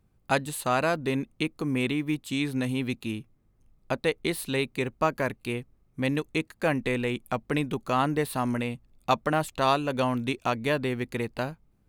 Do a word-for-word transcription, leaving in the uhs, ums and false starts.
ਅੱਜ ਸਾਰਾ ਦਿਨ ਇੱਕ ਮੇਰੀ ਵੀ ਚੀਜ਼ ਨਹੀਂ ਵਿਕੀ ਅਤੇ ਇਸ ਲਈ ਕਿਰਪਾ ਕਰਕੇ ਮੈਨੂੰ ਇੱਕ ਘੰਟੇ ਲਈ ਆਪਣੀ ਦੁਕਾਨ ਦੇ ਸਾਹਮਣੇ ਆਪਣਾ ਸਟਾਲ ਲਗਾਉਣ ਦੀ ਆਗਿਆ ਦੇ ਵਿਕਰੇਤਾ